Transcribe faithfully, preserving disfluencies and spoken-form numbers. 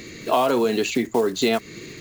the auto industry, for example,